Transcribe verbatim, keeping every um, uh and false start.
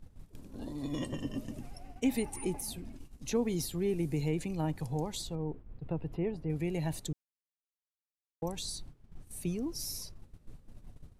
if it, it's Joey is really behaving like a horse, so the puppeteers, they really have to horse feels.